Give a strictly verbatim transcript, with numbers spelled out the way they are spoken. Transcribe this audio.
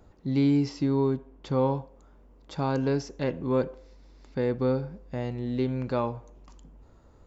Lee Siew Choh Charles Edward Faber and Lin Gao